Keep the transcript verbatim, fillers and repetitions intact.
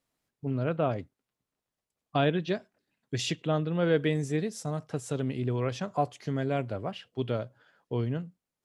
bunlara dahil. Ayrıca ışıklandırma ve benzeri sanat tasarımı ile uğraşan alt kümeler de var. Bu da oyunun